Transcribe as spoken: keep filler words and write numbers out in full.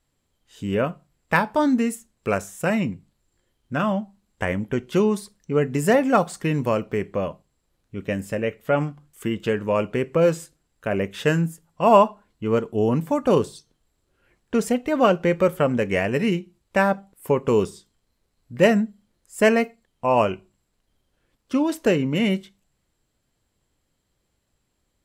Here, tap on this plus sign. Now, time to choose your desired lock screen wallpaper. You can select from featured wallpapers, collections, or your own photos. To set a wallpaper from the gallery, tap Photos. Then select All. Choose the image